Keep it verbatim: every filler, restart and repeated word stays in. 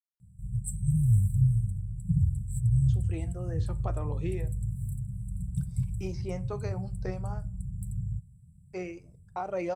sufriendo de esas patologías. Y siento que es un tema eh, arraigado